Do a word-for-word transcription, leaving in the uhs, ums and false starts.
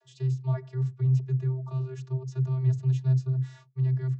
Есть маркер, в принципе, ты указываешь, что вот с этого места начинается у меня граф.